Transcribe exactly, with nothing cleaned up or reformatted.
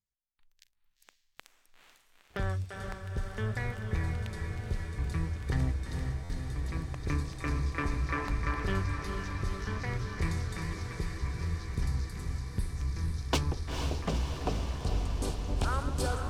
I'm just